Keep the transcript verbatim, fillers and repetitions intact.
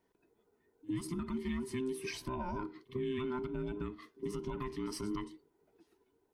Если бы конференция не существовала, то ее надо было бы безотлагательно создать.